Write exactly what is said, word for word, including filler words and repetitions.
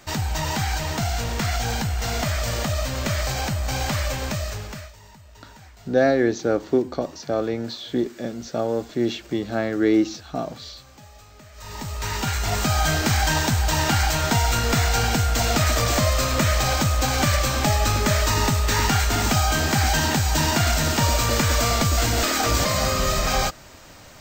There is a food court selling sweet and sour fish behind Ray's house.